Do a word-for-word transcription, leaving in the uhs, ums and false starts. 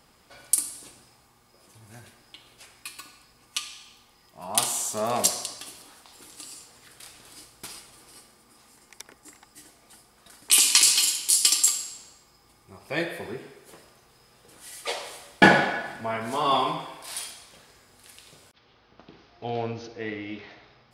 Awesome. Now, thankfully, my mom owns a